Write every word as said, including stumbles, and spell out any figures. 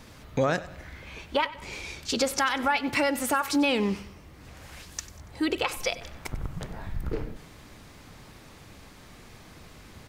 What? Yep, she just started writing poems this afternoon. Who'd have guessed it?